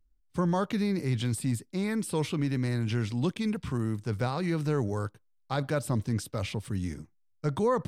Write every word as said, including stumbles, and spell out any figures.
For marketing agencies and social media managers looking to prove the value of their work, I've got something special for you. Agora